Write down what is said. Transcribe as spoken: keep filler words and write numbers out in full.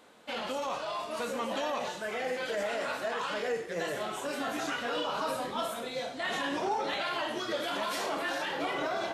ممدوح استاذ ممدوح مش مجال اتهام، لا مش مجال اتهام استاذ، مفيش الكلام ده حصل اصلا عشان نقول